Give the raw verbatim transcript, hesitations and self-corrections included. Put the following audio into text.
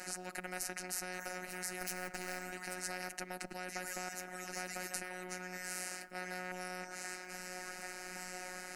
Just look at a message and say, oh, here's the answer at the end, because I have to multiply it by five and divide by two, and I know, uh,